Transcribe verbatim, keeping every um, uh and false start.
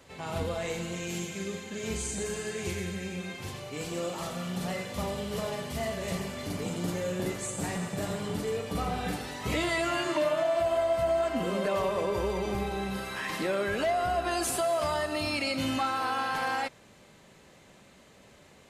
How I need you, please believe me. In your arms I found my heaven. In your lips I'm down to part. Even though your love is all I need in my